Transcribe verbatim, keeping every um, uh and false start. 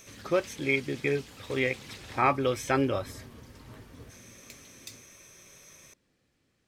kurzlebige Projekt Pablo Sandoz.